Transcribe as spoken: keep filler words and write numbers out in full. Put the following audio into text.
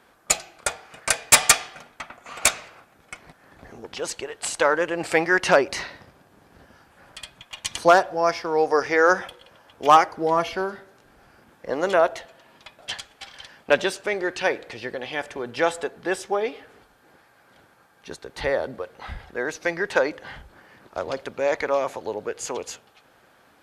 And we'll just get it started and finger tight. Flat washer over here, lock washer in the nut. Now just finger tight, because you're going to have to adjust it this way. Just a tad, but there's finger tight. I like to back it off a little bit so it's